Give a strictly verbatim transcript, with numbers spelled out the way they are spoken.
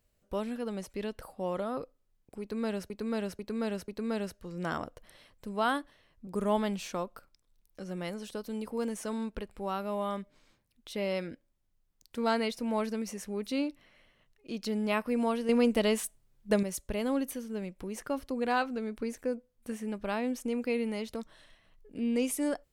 Почнаха да ме спират хора, които ме, разпито, ме, разпито, ме, разпито, ме разпознават. Това е огромен шок за мен, защото никога не съм предполагала, че това нещо може да ми се случи и че някой може да има интерес да ме спре на улицата, да ми поиска автограф, да ми поиска да си направим снимка или нещо. Наистина